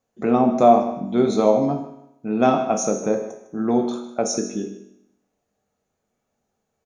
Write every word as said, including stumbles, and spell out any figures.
planta deux ormes, l'un à sa tête, l'autre à ses pieds.